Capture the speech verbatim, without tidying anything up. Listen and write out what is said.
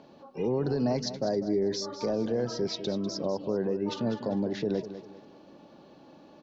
Over the next five years, Caldera Systems offered additional commercial